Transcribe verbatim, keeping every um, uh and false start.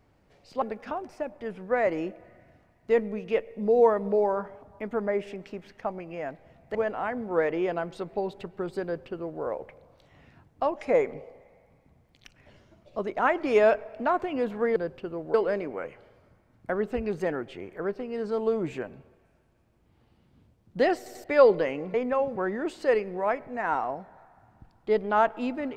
So when the concept is ready, then we get more and more information keeps coming in. When I'm ready and I'm supposed to present it to the world. Okay. Well, the idea, nothing is real to the world anyway. Everything is energy. Everything is illusion. This building, they know where you're sitting right now, did not even